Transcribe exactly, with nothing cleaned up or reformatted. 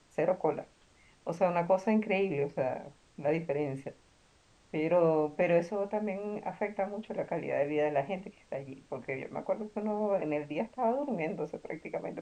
cero cola. O sea, una cosa increíble, o sea, la diferencia. Pero, pero eso también afecta mucho la calidad de vida de la gente que está allí, porque yo me acuerdo que uno en el día estaba durmiéndose prácticamente